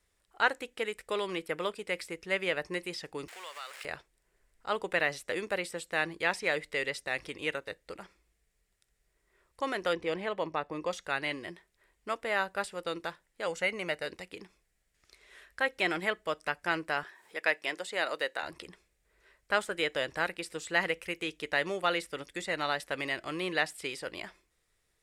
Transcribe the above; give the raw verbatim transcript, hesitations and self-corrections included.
Artikkelit, kolumnit ja blogitekstit leviävät netissä kuin kulovalkea, alkuperäisestä ympäristöstään ja asiayhteydestäänkin irrotettuna. Kommentointi on helpompaa kuin koskaan ennen, nopeaa, kasvotonta ja usein nimetöntäkin. Kaikkeen on helppo ottaa kantaa ja kaikkeen tosiaan otetaankin. Taustatietojen tarkistus, lähdekritiikki tai muu valistunut kyseenalaistaminen on niin last seasonia.